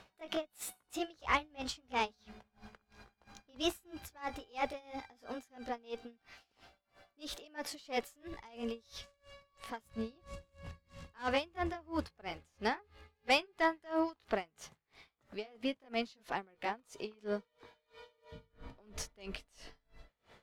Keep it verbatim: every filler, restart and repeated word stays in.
da geht es ziemlich allen Menschen gleich. Wir wissen zwar die Erde, also unseren Planeten, nicht immer zu schätzen, eigentlich fast nie, aber wenn dann der Hut brennt, ne? Wenn dann der Hut brennt, wird der Mensch auf einmal ganz edel und denkt,